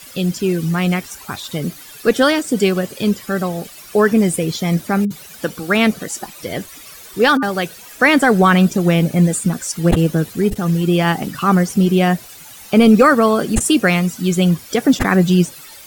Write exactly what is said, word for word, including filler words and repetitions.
into my next question, which really has to do with internal organization from the brand perspective. We all know, like, brands are wanting to win in this next wave of retail media and commerce media. And in your role, you see brands using different strategies